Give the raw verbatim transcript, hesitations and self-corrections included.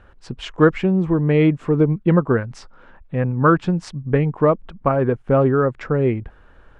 Subscriptions were made for the immigrants, and merchants bankrupt by the failure of trade.